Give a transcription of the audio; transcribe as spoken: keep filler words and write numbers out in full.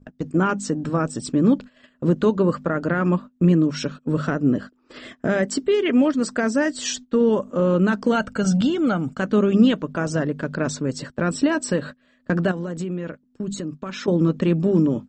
пятнадцать-двадцать минут в итоговых программах минувших выходных. Теперь можно сказать, что накладка с гимном, которую не показали как раз в этих трансляциях, когда Владимир Путин пошел на трибуну